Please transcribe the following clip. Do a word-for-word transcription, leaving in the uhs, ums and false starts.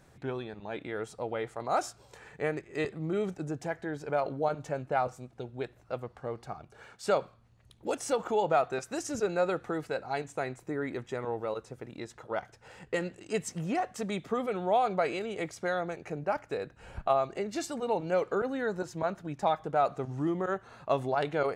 billion light years away from us, and it moved the detectors about one ten thousandth the width of a proton. So what's so cool about this? This is another proof that Einstein's theory of general relativity is correct. And it's yet to be proven wrong by any experiment conducted. Um, and just a little note, earlier this month we talked about the rumor of LIGO